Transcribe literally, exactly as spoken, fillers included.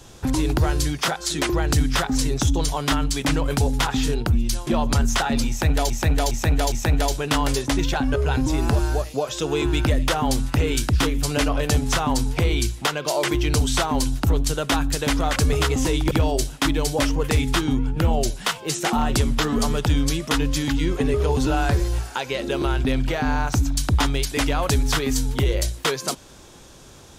In brand new tracksuit, brand new tracks in, stunt on man with nothing but passion. Yard man styly, send out, send out, send out, send out bananas, dish out the planting. Watch the way we get down, hey, straight from the Nottingham town. Hey, man, I got original sound, front to the back of the crowd, let me hear you say, yo, we don't watch what they do, no, it's the iron brew. I'ma do me, brother, do you, and it goes like, I get the man them gassed, I make the gal them twist, yeah, first time